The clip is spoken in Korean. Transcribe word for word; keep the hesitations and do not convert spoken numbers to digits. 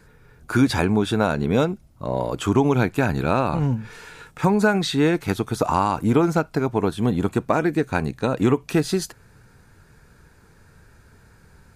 그 잘못이나 아니면 어, 조롱을 할 게 아니라 음. 평상시에 계속해서 아 이런 사태가 벌어지면 이렇게 빠르게 가니까 이렇게 시스템